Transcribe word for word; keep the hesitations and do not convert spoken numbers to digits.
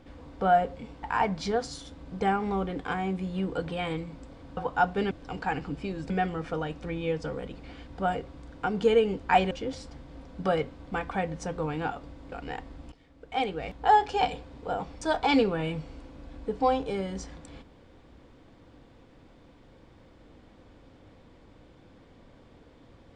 but I just downloaded iMVU again. I've been, I'm kind of confused, member for like three years already, but I'm getting items, but my credits are going up on that. But anyway, okay, well, so anyway, the point is,